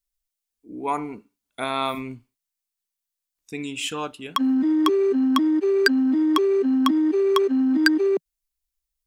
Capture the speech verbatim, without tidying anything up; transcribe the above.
one um, thingy short here.